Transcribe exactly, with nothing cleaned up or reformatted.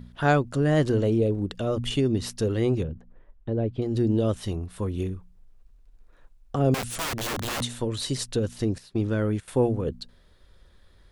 How gladly I would help you, Mister Lingard, and I can do nothing for you. I'm afraid your beautiful sister thinks me very forward.